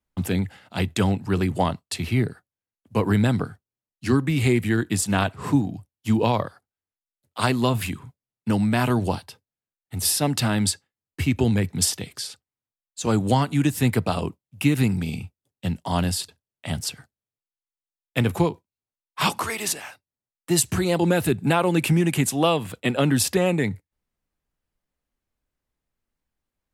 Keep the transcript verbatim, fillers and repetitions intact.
something I don't really want to hear. But remember, your behavior is not who you are. I love you no matter what. And sometimes people make mistakes. So I want you to think about giving me an honest answer. End of quote. How great is that? This preamble method not only communicates love and understanding,